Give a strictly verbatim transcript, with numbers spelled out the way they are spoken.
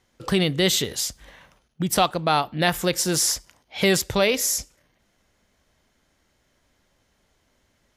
cleaning dishes. We talk about Netflix's His Place.